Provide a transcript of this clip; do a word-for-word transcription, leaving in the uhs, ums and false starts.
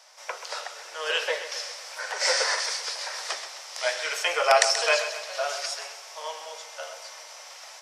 No, it is fingers. Right, do the finger, lads. Balancing, almost balancing.